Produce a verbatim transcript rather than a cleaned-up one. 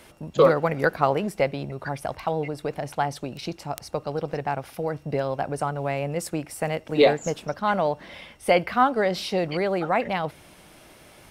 Sure. Your, one of your colleagues, Debbie Mucarsel-Powell, was with us last week. She ta spoke a little bit about a fourth bill that was on the way. And this week, Senate Leader yes. Mitch McConnell said Congress should really right now